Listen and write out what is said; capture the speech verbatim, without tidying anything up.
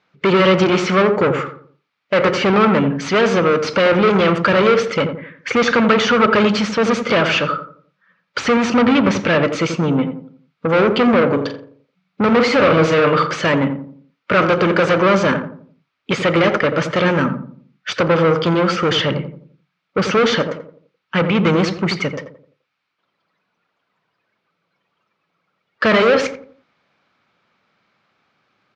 переродились в волков. Этот феномен связывают с появлением в королевстве слишком большого количества застрявших. Псы не смогли бы справиться с ними. Волки могут. Но мы все равно зовем их псами. Правда, только за глаза. И с оглядкой по сторонам, чтобы волки не услышали. Услышат, обиды не спустят. Королевский